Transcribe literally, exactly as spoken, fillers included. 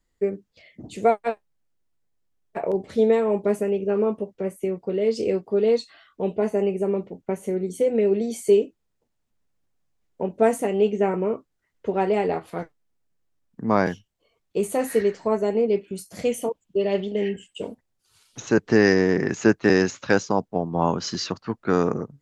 que, tu vois, au primaire, on passe un examen pour passer au collège et au collège, on passe un examen pour passer au lycée, mais au lycée, on passe un examen pour aller à la fac. Ouais. Et ça, c'est les trois années les plus stressantes de la vie d'un étudiant. C'était, c'était stressant pour moi aussi, surtout que